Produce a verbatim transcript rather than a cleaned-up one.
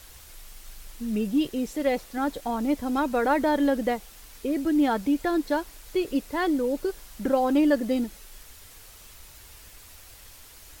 मिगी इस रेस्तरां च औने थमां बड़ा डर लगदा ऐ। एह् बुनियादी ढांचा ते इत्थै लोक डरौने लगदे न।